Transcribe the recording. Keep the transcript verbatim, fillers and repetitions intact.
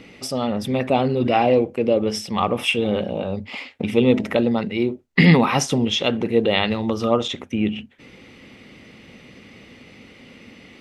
اصلا انا سمعت عنه دعاية وكده، بس معرفش آه، الفيلم بيتكلم عن ايه. وحاسه مش قد كده يعني، هو مظهرش كتير.